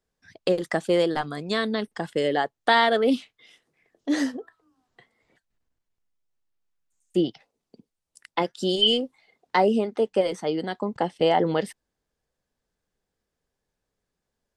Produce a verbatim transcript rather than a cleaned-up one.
el café de la mañana, el café de la tarde. Sí, aquí hay gente que desayuna con café, almuerza